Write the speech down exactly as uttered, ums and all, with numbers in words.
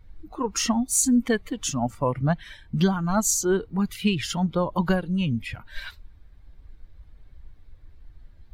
krótszą, syntetyczną formę, dla nas łatwiejszą do ogarnięcia.